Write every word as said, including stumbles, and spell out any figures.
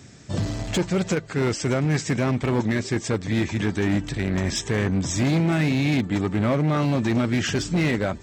Četvrtak, sedamnaesti dan prvog mjeseca dvije hiljade trinaeste. Zima i bilo bi normalno da ima više snijega.